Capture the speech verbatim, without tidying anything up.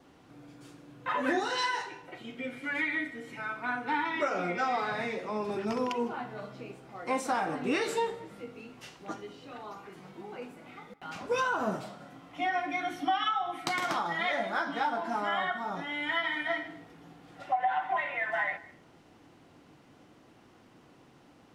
What? Keep it fresh, that's how I like Bro, it. no, I ain't on the new Inside Edition? Mississippi wanted to show off his voice. Bruh! Can I get a small fry? Oh, man, I gotta call Pop. Well, I'll play here, right?